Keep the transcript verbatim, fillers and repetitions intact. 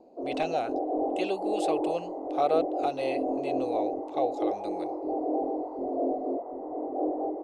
बिथाङा तेलुगु सावथुन भारत आने निन्नुआव फाव खालामदोंमोन।